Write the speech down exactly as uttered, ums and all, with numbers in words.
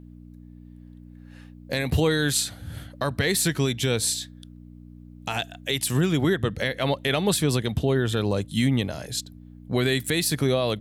And employers are basically just, I, it's really weird, but it almost feels like employers are like unionized, where they basically all agree